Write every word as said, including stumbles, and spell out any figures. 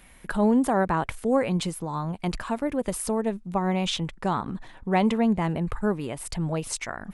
Cones are about four inches long and covered with a sort of varnish and gum, rendering them impervious to moisture.